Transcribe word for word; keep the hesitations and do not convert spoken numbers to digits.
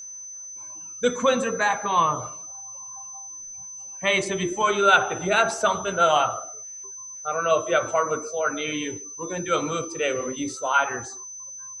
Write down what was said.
The Quins are back on. Hey, so before you left, if you have something, uh, I don't know if you have hardwood floor near you, we're going to do a move today where we use sliders.